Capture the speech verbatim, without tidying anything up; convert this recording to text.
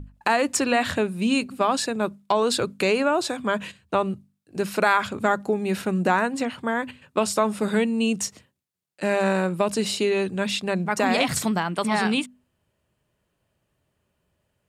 uit te leggen wie ik was en dat alles oké okay was, zeg maar, dan de vraag waar kom je vandaan, zeg maar, was dan voor hun niet uh, wat is je nationaliteit? Waar kom je echt vandaan? Dat ja. was het niet.